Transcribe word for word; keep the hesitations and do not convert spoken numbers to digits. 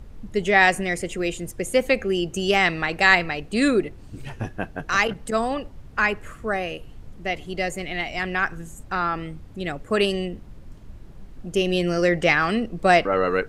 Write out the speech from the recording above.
the Jazz and their situation, specifically D M, my guy, my dude. I don't, I pray that he doesn't, and I, I'm not, um, you know, putting Damian Lillard down, but right, right, right.